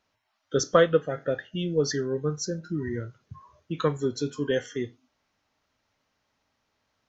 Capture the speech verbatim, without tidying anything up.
Despite the fact that he was a Roman centurion, he converted to their faith.